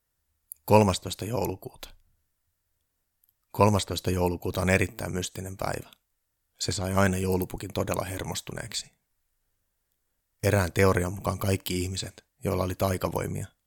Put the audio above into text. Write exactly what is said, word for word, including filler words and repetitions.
kolmastoista joulukuuta. kolmastoista joulukuuta on erittäin mystinen päivä. Se sai aina joulupukin todella hermostuneeksi. Erään teorian mukaan kaikki ihmiset, joilla oli taikavoimia,